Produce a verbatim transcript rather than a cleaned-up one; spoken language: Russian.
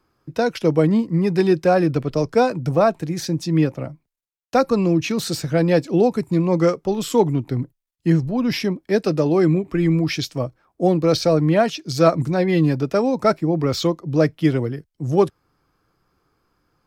так, чтобы они не долетали до потолка два-три сантиметра. Так он научился сохранять локоть немного полусогнутым, и в будущем это дало ему преимущество. Он бросал мяч за мгновение до того, как его бросок блокировали. Вот